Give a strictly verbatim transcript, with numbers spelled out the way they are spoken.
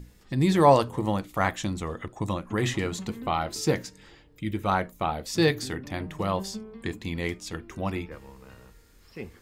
And these are all equivalent fractions or equivalent ratios to five sixths. If you divide five sixths or ten twelfths, fifteen eighths or twenty